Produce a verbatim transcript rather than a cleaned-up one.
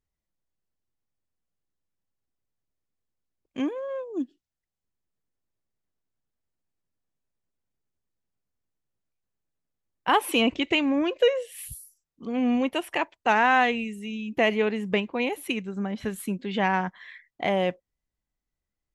Hum, assim, aqui tem muitas, muitas capitais e interiores bem conhecidos, mas assim, tu já é,